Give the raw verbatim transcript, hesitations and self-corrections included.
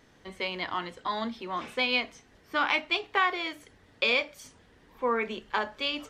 and saying it on his own. He won't say it. So I think that is it for the updates.